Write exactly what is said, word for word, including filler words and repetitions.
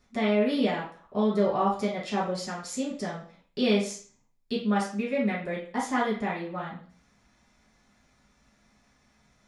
Diarrhea, although often a troublesome symptom, is, it must be remembered, a salutary one.